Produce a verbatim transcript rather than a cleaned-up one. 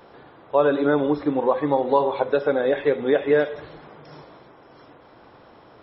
قال الإمام مسلم رحمه الله: حدثنا يحيى بن يحيى